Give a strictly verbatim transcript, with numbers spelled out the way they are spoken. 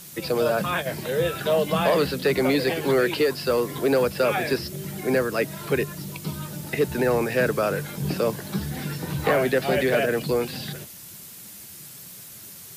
Take some of that. There is no liar. All of us have taken music when we were kids, so we know what's up. It's just we never like put it, hit the nail on the head about it. So yeah, we definitely do have that influence.